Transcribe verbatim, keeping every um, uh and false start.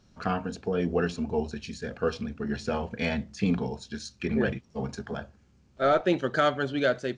conference play, what are some goals that you set personally for yourself and team goals, just getting yeah. ready to go into play? Uh, I think for conference, we got to take